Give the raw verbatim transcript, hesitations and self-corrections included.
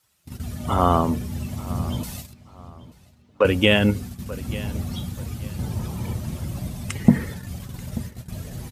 Um, um, um, but again, but again, but again.